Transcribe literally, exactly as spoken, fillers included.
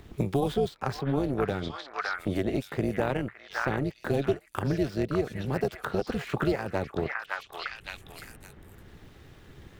بوسوس اسمٲنۍ وٕڑان ییٚلہِ أکۍ خریدارن سانہِ قٲبل عملہِ ذٔریعہٕ مدد خٲطرٕ شُکریہ ادا کوٚر۔